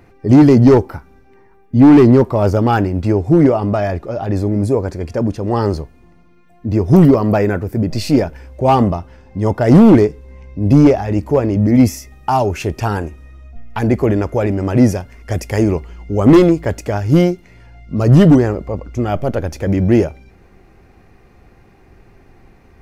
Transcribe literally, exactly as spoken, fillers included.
lile joka, yule nyoka wa zamani ndio huyo ambaye alizungumziwa katika kitabu cha Mwanzo. Ndio huyo ambaye inatuthibitishia kwamba nyoka yule ndiye alikuwa ni Ibilisi au Shetani. Andiko linakuwa limemaliza katika hilo. Uamini katika hii majibu tunayapata katika Biblia.